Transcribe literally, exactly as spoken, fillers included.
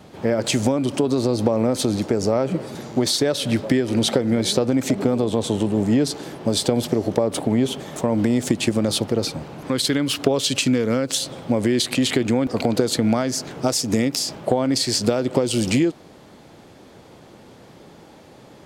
É, ativando todas as balanças de pesagem. O excesso de peso nos caminhões está danificando as nossas rodovias, nós estamos preocupados com isso, de forma bem efetiva nessa operação. Nós teremos postos itinerantes, uma vez que isso é de onde acontecem mais acidentes, qual a necessidade, quais os dias.